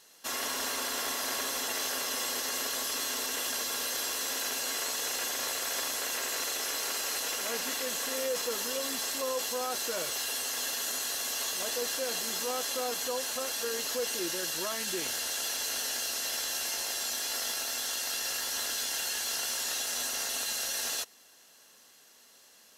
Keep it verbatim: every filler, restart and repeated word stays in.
As you can see, it's a really slow process. Like I said, these rock saws don't cut very quickly, they're grinding.